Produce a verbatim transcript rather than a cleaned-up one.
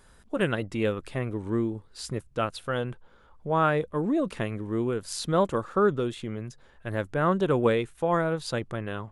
What an idea of a kangaroo, sniffed Dot's friend. Why, a real kangaroo would have smelt or heard those humans and have bounded away far out of sight by now.